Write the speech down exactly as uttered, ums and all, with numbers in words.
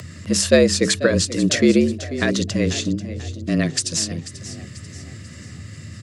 his face expressed entreaty, agitation, and ecstasy.